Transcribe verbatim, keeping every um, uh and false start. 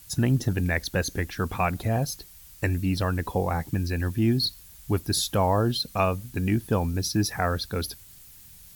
Listening to the Next Best Picture podcast, and these are Nicole Ackman's interviews with the stars of the new film Missus Harris Goes to